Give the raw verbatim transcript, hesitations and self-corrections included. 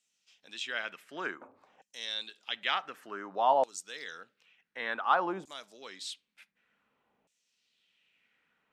And this year I had the flu. And I got the flu while I was there, and I lose my voice